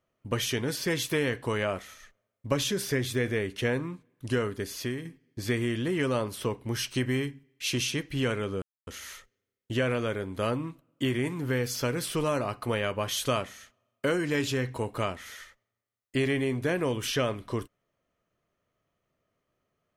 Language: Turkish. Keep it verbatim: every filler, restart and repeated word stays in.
başını secdeye koyar. Başı secdedeyken gövdesi zehirli yılan sokmuş gibi şişip yarılır. Yaralarından irin ve sarı sular akmaya başlar. Öylece kokar. İrininden oluşan kurt